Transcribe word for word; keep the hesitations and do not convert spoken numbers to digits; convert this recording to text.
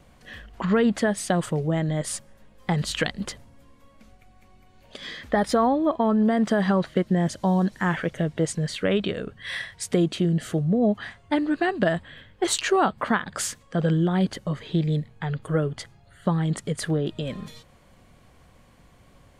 greater self-awareness and strength. That's all on Mental Health Fitness on Africa Business Radio. Stay tuned for more, and remember, it's through our cracks that the light of healing and growth finds its way in.